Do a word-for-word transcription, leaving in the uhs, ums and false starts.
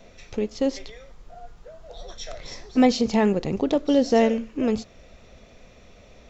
Polizist. An manchen Tagen wird ein guter Bulle sein, an manchen